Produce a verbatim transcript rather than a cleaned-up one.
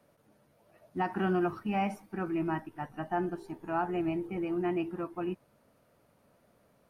La cronología es problemática, tratándose probablemente de una necrópolis.